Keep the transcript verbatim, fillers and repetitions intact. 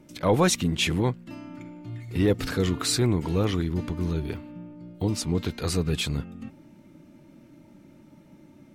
А у Васьки ничего. И я подхожу к сыну, глажу его по голове. Он смотрит озадаченно.